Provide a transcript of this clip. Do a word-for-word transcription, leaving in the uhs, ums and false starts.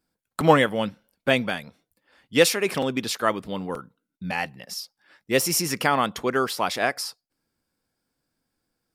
Good morning, everyone. Bang, bang. Yesterday can only be described with one word: madness. The S E C's account on Twitter slash X